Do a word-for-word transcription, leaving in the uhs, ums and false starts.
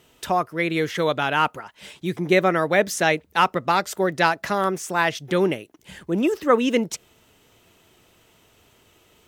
talk radio show about opera. You can give on our website, opera box score dot com slash donate. When you throw even... T-